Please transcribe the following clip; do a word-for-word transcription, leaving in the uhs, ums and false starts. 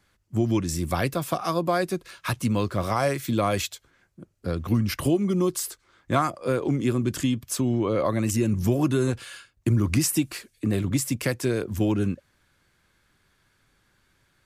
Wo wurde sie weiterverarbeitet? Hat die Molkerei vielleicht äh, grünen Strom genutzt, ja, äh, um ihren Betrieb zu äh, organisieren? Wurde im Logistik, in der Logistikkette wurden